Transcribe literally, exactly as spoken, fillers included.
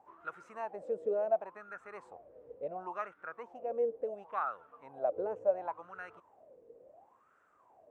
La Oficina de Atención Ciudadana pretende hacer eso, en un lugar estratégicamente ubicado, en la plaza de la comuna de Quintero.